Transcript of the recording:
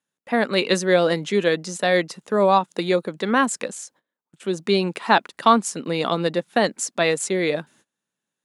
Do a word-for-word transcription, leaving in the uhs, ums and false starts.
Apparently, Israel and Judah desired to throw off the yoke of Damascus, which was being kept constantly on the defense by Assyria.